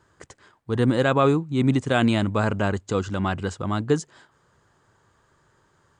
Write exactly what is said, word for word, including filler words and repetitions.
ወደ ምዕራባዊው የሜዲትራኒያን ባህር ዳርቻዎች ለማድረስ በማገዝ